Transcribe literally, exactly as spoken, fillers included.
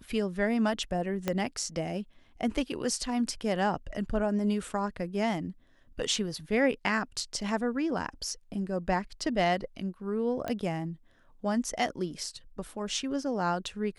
feel very much better the next day and think it was time to get up and put on the new frock again, but she was very apt to have a relapse and go back to bed and gruel again once at least before she was allowed to recover.